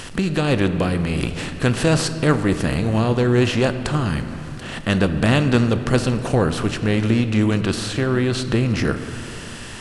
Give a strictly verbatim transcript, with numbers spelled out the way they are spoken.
Be guided by me, confess everything while there is yet time, and abandon the present course which may lead you into serious danger.